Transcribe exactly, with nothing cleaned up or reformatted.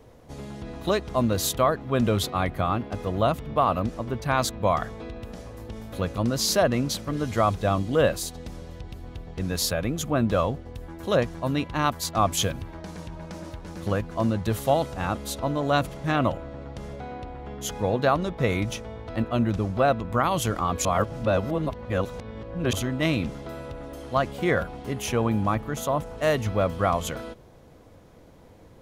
Click on the Start Windows icon at the left bottom of the taskbar. Click on the Settings from the drop-down list. In the Settings window, click on the Apps option. Click on the default apps on the left panel. Scroll down the page and under the Web Browser option, enter name. Like here, it's showing Microsoft Edge Web Browser.